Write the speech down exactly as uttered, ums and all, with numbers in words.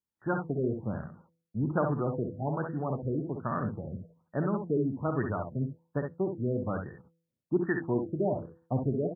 just the way it sounds. You tell Progressive how much you want to pay for car insurance, and they'll show you coverage options that fit your budget. Get your quote today at progressive